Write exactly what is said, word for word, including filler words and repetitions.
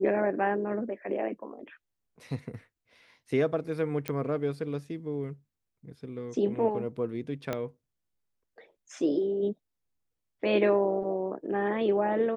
yo la verdad no los dejaría de comer. Sí, aparte eso es mucho más rápido hacerlo así, pues, bueno. Hacerlo Sí, como con po, el polvito y chao. sí, pero nada, igual